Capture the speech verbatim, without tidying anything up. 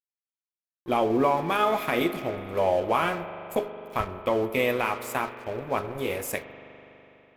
流浪貓喺銅鑼灣福群道嘅垃圾桶搵嘢食